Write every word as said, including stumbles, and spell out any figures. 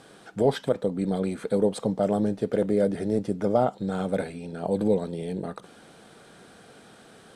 Vo štvrtok by mali v Európskom parlamente prebiehať hneď dva návrhy na odvolanie